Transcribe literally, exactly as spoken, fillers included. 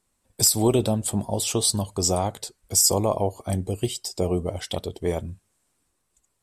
Es wurde dann vom Ausschuss noch gesagt, es solle auch ein Bericht darüber erstattet werden.